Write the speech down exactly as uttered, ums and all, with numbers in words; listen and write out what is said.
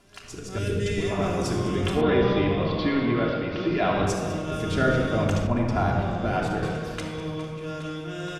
So it's going to be twelve outlets, including four A C plus two U S B C outlets that can charge your phone twenty times faster.